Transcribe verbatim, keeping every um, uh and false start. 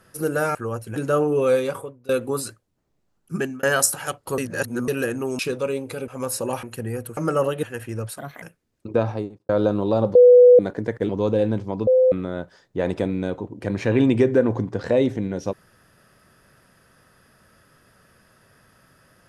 باذن الله في الوقت ده وياخد جزء من ما يستحق الأجنبي، لانه مش يقدر ينكر محمد صلاح امكانياته. اما الراجل احنا فيه ده بصراحه يعني. ده حقيقي فعلا والله. انا ب... انك انت كان الموضوع ده، لان الموضوع ده كان يعني كان كان مشاغلني جدا، وكنت خايف ان